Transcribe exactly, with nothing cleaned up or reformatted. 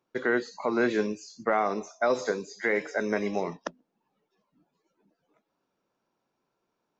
Vickers, Collisions, Browns, Elstons, Drakes and many more.